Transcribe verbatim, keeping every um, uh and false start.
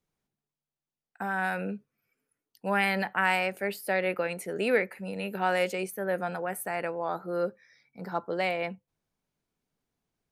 Um, when I first started going to Leeward Community College, I used to live on the west side of Oahu in Kapolei.